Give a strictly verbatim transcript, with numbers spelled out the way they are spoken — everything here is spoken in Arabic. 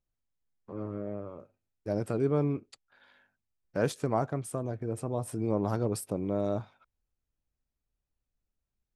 آه يعني تقريبا عشت معاه كام سنة كده، سبع سنين ولا حاجة بستناه.